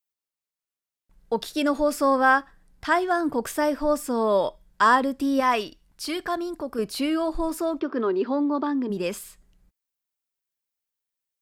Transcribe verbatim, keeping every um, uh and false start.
お聞きの放送は台湾国際放送 アールティーアイ 中華民国中央放送局の日本語番組です。